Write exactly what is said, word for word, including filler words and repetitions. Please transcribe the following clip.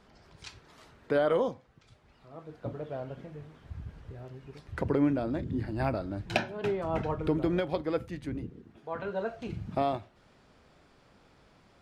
तैयार हो? हाँ बस कपड़े पहन रखे हैं, तैयार हो पूरे। कपड़े में डालना है, यहाँ यहाँ डालना है। अरे यार बॉटल तुम तुमने बहुत गलत चीज चुनी। बॉटल गलत थी? हाँ